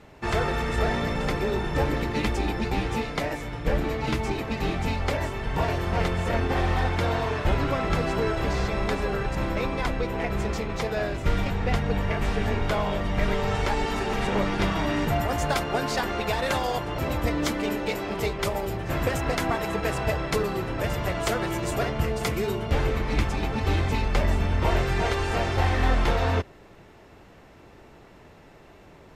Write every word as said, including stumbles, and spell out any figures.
One shot, we got it all. Any pet you can get and take home. Best pet products and best pet food. Best pet service and sweat pets for you.